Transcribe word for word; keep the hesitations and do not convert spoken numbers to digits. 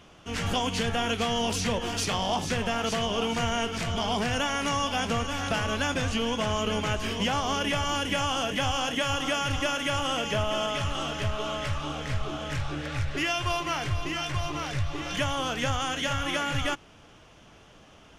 خاک درگاه شو شاه به دربار اومد، ماه رعنا قدان بر لب جوبار اومد. یار یار یار یار یار یار یار یار یار بیا با من بیا با من یار یار یار یار یار